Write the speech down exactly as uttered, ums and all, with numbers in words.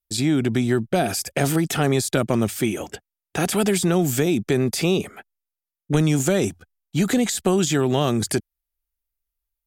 you to be your best every time you step on the field. That's why there's no vape in team. When you vape, you can expose your lungs to